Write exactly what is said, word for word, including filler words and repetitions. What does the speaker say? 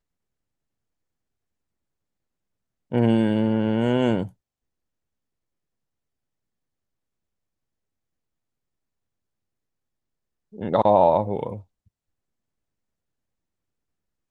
อืมอ๋อโห